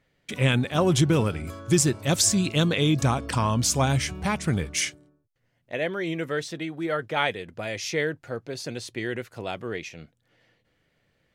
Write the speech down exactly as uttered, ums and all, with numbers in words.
and eligibility. Visit fcma.com slash patronage. At Emory University, we are guided by a shared purpose and a spirit of collaboration.